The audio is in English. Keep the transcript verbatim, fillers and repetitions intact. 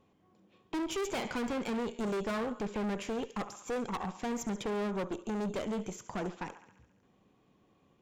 Entries that contain any illegal, defamatory, obscene, or offense material will be immediately disqualified.